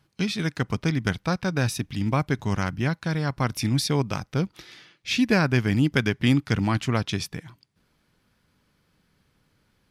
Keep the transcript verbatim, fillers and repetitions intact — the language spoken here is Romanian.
își recăpătă libertatea de a se plimba pe corabia care i-a aparținuse odată și de a deveni pe deplin cârmaciul acesteia.